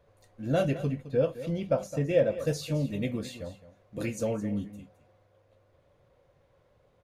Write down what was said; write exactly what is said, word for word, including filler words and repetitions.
L'un des producteurs finit par céder à la pression des négociants, brisant l'unité.